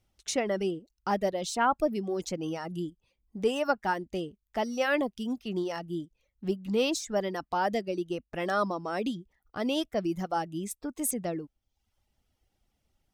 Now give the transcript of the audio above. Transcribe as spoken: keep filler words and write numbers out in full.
ಕ್ಷಣವೇ ಅದರ ಶಾಪವಿಮೋಚನೆಯಾಗಿ ದೇವಕಾಂತೆ ಕಲ್ಯಾಣ ಕಿಂಕಿಣಿಯಾಗಿ ವಿಘ್ನೇಶ್ವರನ ಪಾದಗಳಿಗೆ ಪ್ರಣಾಮ ಮಾಡಿ ಅನೇಕ ವಿಧವಾಗಿ ಸ್ತುತಿಸಿದಳು.